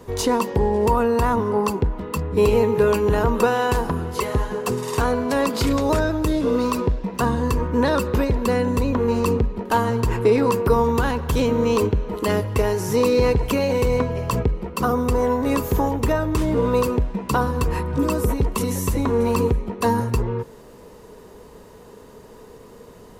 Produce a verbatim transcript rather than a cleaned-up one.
Chaguo langu yeye ndo namba moja. Anajua mimi anapenda nini, ay, yuko makini na kazi yake. Amenifunga mimi nyuzi tisini.